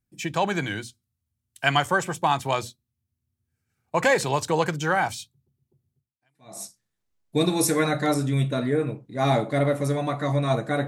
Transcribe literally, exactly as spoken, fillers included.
she told me the news, and my first response was, okay, so let's go look at the giraffes. Quando você vai na casa de um italiano, ah, o cara vai fazer uma macarronada. Cara,